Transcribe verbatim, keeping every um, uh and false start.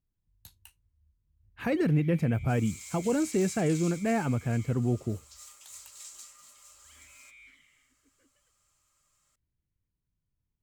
Haidar ne ɗanta na fari, haƙurinsa ya sa ya zo na ɗaya a makarantar boko.